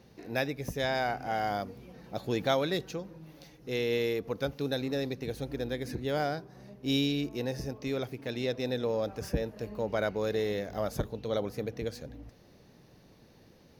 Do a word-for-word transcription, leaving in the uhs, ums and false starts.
Nadie que se ha adjudicado el hecho, eh, por tanto una línea de investigación que tendrá que ser llevada y, y en ese sentido la Fiscalía tiene los antecedentes como para poder eh, avanzar junto con la Policía de Investigaciones.